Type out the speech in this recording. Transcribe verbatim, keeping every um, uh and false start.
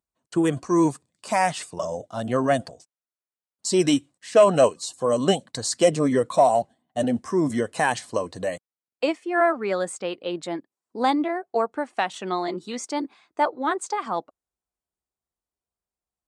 to improve cash flow on your rentals. See the show notes for a link to schedule your call and improve your cash flow today. If you're a real estate agent, lender, or professional in Houston that wants to help